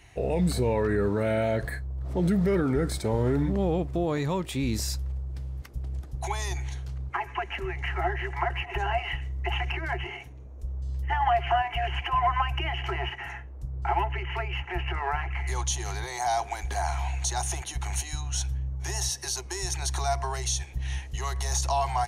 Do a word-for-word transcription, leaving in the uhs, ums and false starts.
Oh, I'm sorry, Iraq. I'll do better next time. Oh boy, oh jeez. Quinn! I put you in charge of merchandise and security. Now I find you stolen my guest list. I won't be fleeced, Mister Iraq. Yo, chill, that ain't how it went down. See, I think you're confused. This is a business collaboration. Your guests are my